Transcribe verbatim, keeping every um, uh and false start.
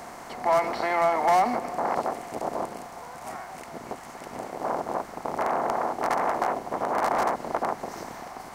one zero one.